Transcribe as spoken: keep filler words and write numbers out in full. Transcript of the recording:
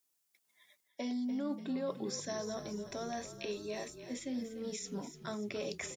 El núcleo usado en todas ellas es el mismo, aunque existen